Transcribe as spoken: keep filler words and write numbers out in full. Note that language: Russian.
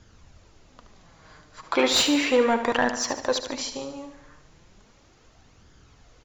включи фильм операция по спасению